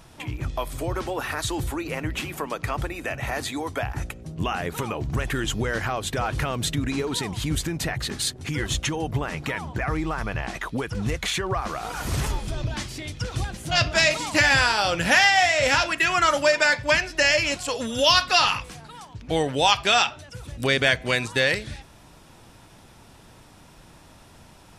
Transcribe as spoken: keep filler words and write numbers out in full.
Affordable, hassle-free energy from a company that has your back. Live from the Renters Warehouse dot com studios in Houston, Texas, here's Joel Blank and Barry Laminack with Nick Sharara. What's up, H-Town? Hey, how we doing on a Way Back Wednesday? It's Walk Off or Walk Up Way Back Wednesday.